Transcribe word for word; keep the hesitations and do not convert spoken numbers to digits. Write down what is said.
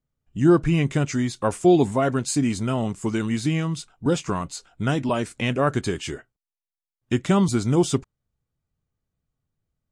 European countries are full of vibrant cities known for their museums, restaurants, nightlife, and architecture. It comes as no surprise